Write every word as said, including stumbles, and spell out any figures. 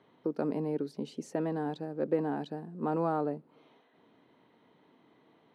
Jsou tam i nejrůznější semináře, webináře, manuály.